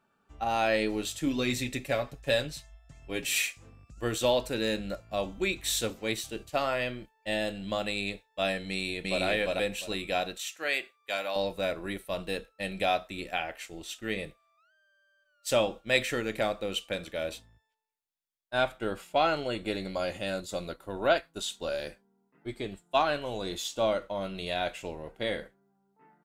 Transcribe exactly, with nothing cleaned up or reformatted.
I was too lazy to count the pins, which resulted in uh, weeks of wasted time and money by me, me but I but eventually I, but... got it straight, got all of that refunded, and got the actual screen. So make sure to count those pins, guys. After finally getting my hands on the correct display, we can finally start on the actual repair.